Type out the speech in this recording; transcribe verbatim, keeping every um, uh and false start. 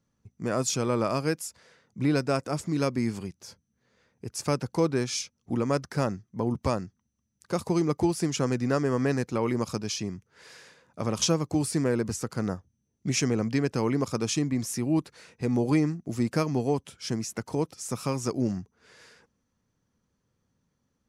מאז שעלה לארץ, בלי לדעת אף מילה בעברית. את שפת הקודש הוא למד כאן, באולפן. כך קוראים לקורסים שהמדינה מממנת לעולים החדשים. אבל עכשיו הקורסים האלה בסכנה. מי שמלמדים את העולים החדשים במסירות הם מורים ובעיקר מורות שמשתכרות שכר זעום.